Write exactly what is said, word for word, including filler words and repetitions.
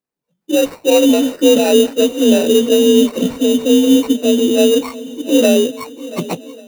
mostrar más corales, nacionales, de administración con municipalidades rurales.